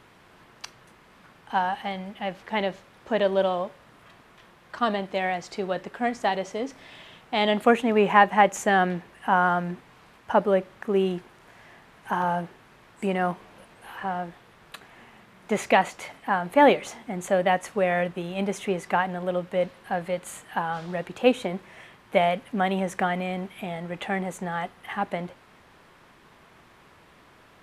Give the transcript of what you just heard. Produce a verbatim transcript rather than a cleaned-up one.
Uh, and I've kind of put a little comment there as to what the current status is. And unfortunately, we have had some um, publicly, uh, you know, uh, discussed um, failures. And so that's where the industry has gotten a little bit of its um, reputation, that money has gone in and return has not happened.